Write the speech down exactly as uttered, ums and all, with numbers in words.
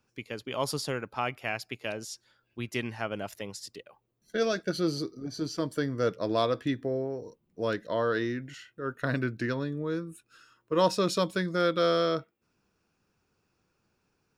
because we also started a podcast because we didn't have enough things to do. I feel like this is this is something that a lot of people like our age are kind of dealing with, but also something that uh,